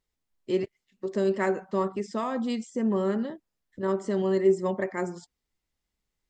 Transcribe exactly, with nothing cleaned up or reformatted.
Eles, tipo, estão em casa, estão aqui só dia de semana. Final de semana eles vão pra casa dos